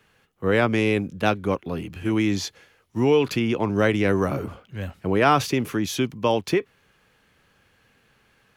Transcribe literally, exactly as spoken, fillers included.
or our man Doug Gottlieb, who is royalty on Radio Row. Yeah. And we asked him for his Super Bowl tip.